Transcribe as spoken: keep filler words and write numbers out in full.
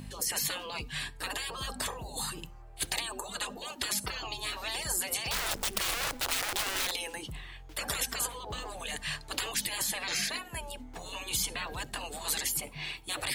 со мной, когда я была крохой. В три года он таскал меня в лес за деревья малиной. Так рассказывала бабуля, потому что я совершенно не помню себя в этом возрасте. Я